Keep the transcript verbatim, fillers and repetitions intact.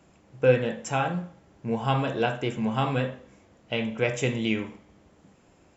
Bernard Tan Mohamed Latiff Mohamed and Gretchen Liu